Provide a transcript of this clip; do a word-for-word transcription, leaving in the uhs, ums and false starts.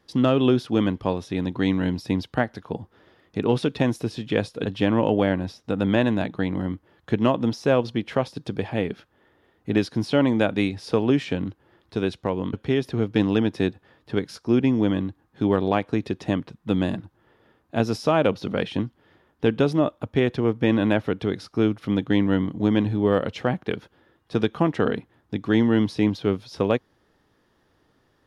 No loose women policy in the green room seems practical. It also tends to suggest a general awareness that the men in that green room could not themselves be trusted to behave. It is concerning that the solution to this problem appears to have been limited to excluding women who were likely to tempt the men. As a side observation, there does not appear to have been an effort to exclude from the green room women who were attractive. To the contrary, the green room seems to have selected